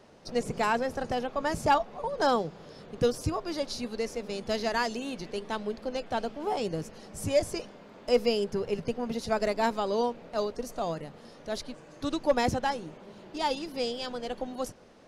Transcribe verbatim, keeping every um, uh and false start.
nesse caso, a estratégia comercial ou não. Então, se o objetivo desse evento é gerar lead, tem que estar muito conectada com vendas. Se esse evento ele tem como objetivo agregar valor, é outra história. Então, acho que tudo começa daí. E aí vem a maneira como você